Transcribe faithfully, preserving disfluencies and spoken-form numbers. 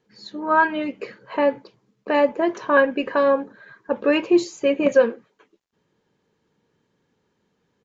Swanwick had by that time become a British citizen.